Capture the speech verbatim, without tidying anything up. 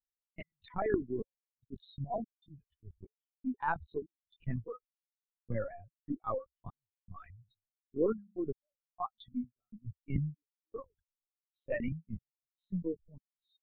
An entire world is the smallest unit with which the absolute can work, whereas to our finite minds, work for the ought to be done within the world, setting in single points,